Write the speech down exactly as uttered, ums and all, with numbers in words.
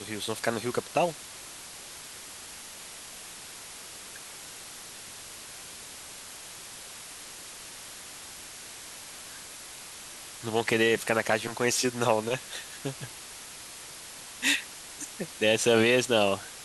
Rio, vocês vão ficar no Rio Capital? Não vão querer ficar na casa de um conhecido não, né? Dessa vez não.